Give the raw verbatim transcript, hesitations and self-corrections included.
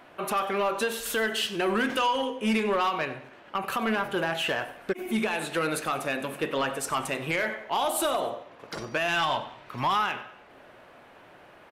I'm talking about, just search Naruto eating ramen. I'm coming after that chef. If you guys are enjoying this content, don't forget to like this content here. Also, click on the bell. Come on.